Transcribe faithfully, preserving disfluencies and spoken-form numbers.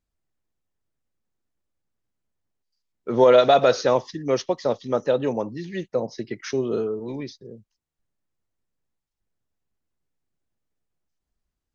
Voilà, bah, bah c'est un film, je crois que c'est un film interdit au moins de dix-huit, hein. C'est quelque chose, euh, oui, oui, c'est.